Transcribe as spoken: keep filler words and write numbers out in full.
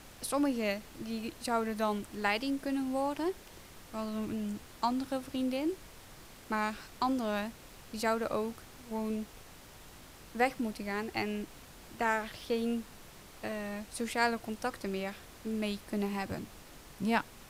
sommige die zouden dan leiding kunnen worden. We hadden een andere vriendin. Maar andere die zouden ook gewoon weg moeten gaan en daar geen uh, sociale contacten meer mee kunnen hebben. Ja,